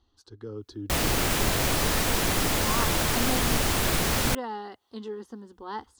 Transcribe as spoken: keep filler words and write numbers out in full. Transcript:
to go to. Judah in Jerusalem is blessed.